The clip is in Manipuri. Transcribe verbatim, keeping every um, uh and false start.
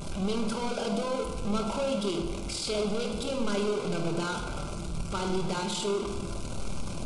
ꯃꯤꯡꯊꯣꯜ ꯑꯗꯨ ꯃꯈꯣꯏꯒꯤ ꯁꯦꯜꯋꯦꯠꯀꯤ ꯃꯥꯌꯣꯛꯅꯕꯗ ꯄꯥꯂꯤꯗꯁꯨ